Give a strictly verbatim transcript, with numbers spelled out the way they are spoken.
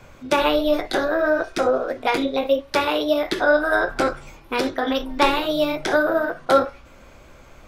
Bijen, oh oh, dan blijf ik bij je, oh oh. Dan kom ik bij je, oh oh.